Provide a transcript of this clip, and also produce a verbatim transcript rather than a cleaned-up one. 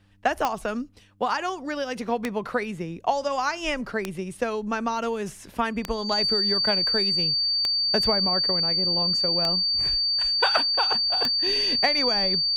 That's awesome. Well, I don't really like to call people crazy, although I am crazy. So my motto is find people in life who are you're kind of crazy. That's why Marco and I get along so well. Anyway,